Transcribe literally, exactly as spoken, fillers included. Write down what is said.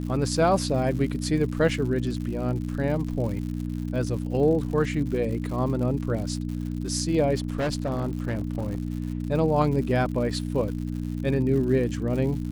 On the south side, we could see the pressure ridges beyond Pram Point, as of old Horseshoe Bay, calm and unpressed. The sea ice pressed on Pram Point, and along the gap ice foot, and a new ridge running